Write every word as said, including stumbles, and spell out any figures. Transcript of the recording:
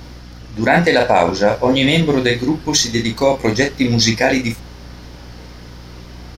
Durante la pausa, ogni membro del gruppo si dedicò a progetti musicali differenti.